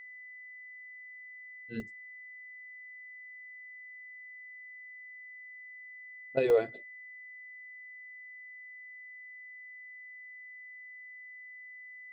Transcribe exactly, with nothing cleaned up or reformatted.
مم. ايوه أيوة.